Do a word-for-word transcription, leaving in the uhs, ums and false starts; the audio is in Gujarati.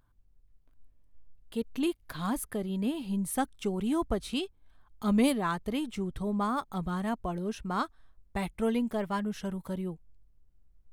કેટલીક ખાસ કરીને હિંસક ચોરીઓ પછી, અમે રાત્રે જૂથોમાં અમારા પડોશમાં પેટ્રોલિંગ કરવાનું શરૂ કર્યું.